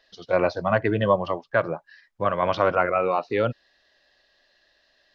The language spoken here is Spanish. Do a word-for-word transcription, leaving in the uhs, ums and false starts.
O sea, la semana que viene vamos a buscarla. Bueno, vamos a ver la graduación.